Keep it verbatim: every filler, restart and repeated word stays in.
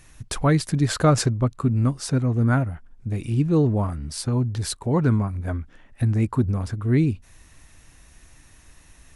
twice to discuss it, but could not settle the matter. The evil one sowed discord among them, and they could not agree.